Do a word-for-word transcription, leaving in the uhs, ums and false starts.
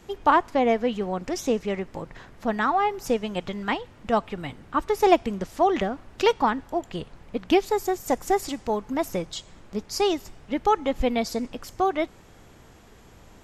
path wherever you want to save your report. For now I am saving it in my document. After selecting the folder, click on OK. It gives us a success report message which says report definition exported